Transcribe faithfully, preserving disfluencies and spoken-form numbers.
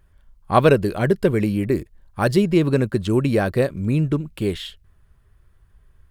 அவரது அடுத்த வெளியீடு அஜய் தேவ்கனுக்கு ஜோடியாக மீண்டும் கேஷ்.